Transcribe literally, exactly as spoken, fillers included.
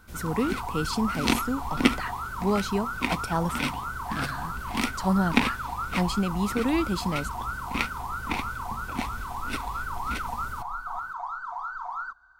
소를 대신할 수 없다. 무엇이요? A telephony. 아, 전화가 당신의 미소를 대신할 수